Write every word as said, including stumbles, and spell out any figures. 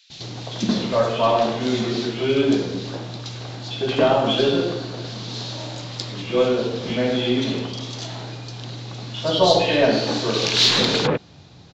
Start following through, get your food, and sit down and visit. Enjoy the remaining evening. Let's all stand for